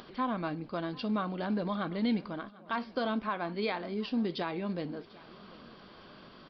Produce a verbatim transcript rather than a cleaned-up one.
تر عمل میکنن چون معمولا به ما حمله نمیکنن. قصد دارن پرونده علیهشون به جریان بندازن.